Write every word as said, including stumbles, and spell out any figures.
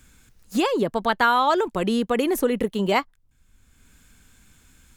ஏன் எப்ப பார்த்தாலும் படி படின்னு சொல்லிட்டு இருக்கீங்க?